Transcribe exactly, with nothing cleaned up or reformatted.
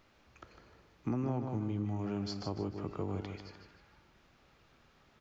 Много мы можем с тобой поговорить.